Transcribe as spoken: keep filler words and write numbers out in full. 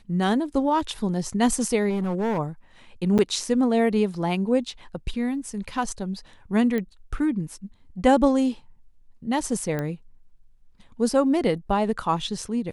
none of the watchfulness necessary in a war, in which similarity of language, appearance, and customs rendered prudence doubly necessary, was omitted by the cautious leader.